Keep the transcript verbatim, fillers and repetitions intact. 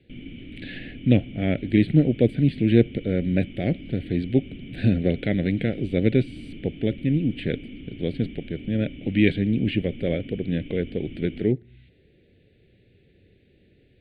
No a když jsme u placených služeb, Meta, to je Facebook, velká novinka, zavede spoplatněný účet, je to vlastně spoplatněné ověření uživatele, podobně jako je to u Twitteru.